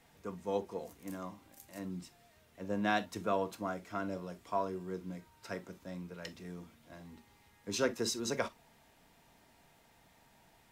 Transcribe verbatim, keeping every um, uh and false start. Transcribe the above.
the vocal, you know, and and then that developed my kind of like polyrhythmic type of thing that I do, and it was like this. It was like a